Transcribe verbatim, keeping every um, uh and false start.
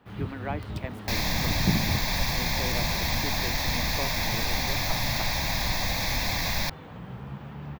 human rights campaign. They say that the